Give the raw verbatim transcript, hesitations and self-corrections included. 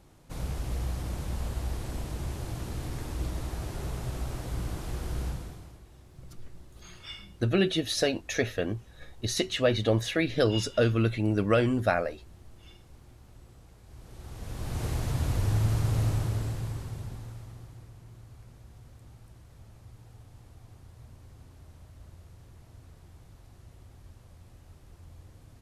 The village of Saint Tryphon is situated on three hills overlooking the Rhone Valley.